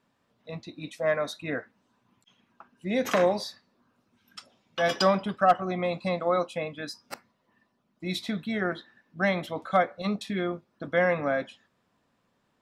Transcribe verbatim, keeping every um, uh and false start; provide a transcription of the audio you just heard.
into each Vanos gear. Vehicles that don't do properly maintained oil changes, these two gears rings will cut into the bearing ledge